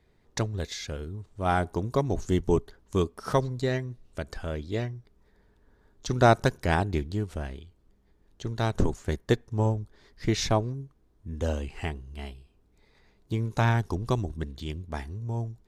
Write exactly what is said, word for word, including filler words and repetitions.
trong lịch sử và cũng có một vị Bụt vượt không gian và thời gian. Chúng ta tất cả đều như vậy. Chúng ta thuộc về Tích Môn khi sống đời hàng ngày. Nhưng ta cũng có một bình diện bản môn